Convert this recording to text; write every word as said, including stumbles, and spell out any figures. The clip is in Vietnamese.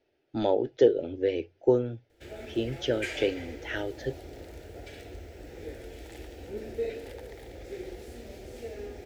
Mẫu tượng về quân khiến cho Trình thao thức.